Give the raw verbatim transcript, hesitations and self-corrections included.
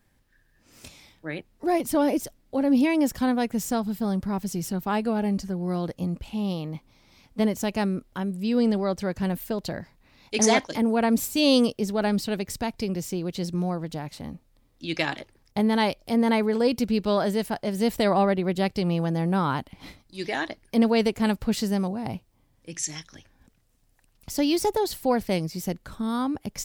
Right? Right. So it's what I'm hearing is kind of like the self-fulfilling prophecy. So if I go out into the world in pain, then it's like I'm I'm viewing the world through a kind of filter. Exactly. And what, and what I'm seeing is what I'm sort of expecting to see, which is more rejection. You got it. And then I and then I relate to people as if as if they're already rejecting me when they're not. You got it. In a way that kind of pushes them away. Exactly. So you said those four things. You said calm,